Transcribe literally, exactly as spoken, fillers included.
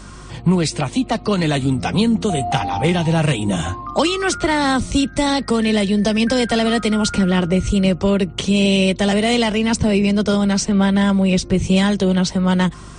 Nuestra cita con el Ayuntamiento de Talavera de la Reina. Hoy en nuestra cita con el Ayuntamiento de Talavera tenemos que hablar de cine porque Talavera de la Reina está viviendo toda una semana muy especial, toda una semana